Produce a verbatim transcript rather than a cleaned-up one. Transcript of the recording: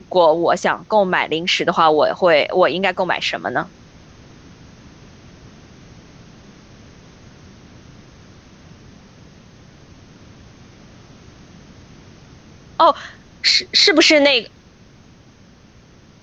果我想购买零食的话，我会我应该购买什么呢？哦，是是不是那个？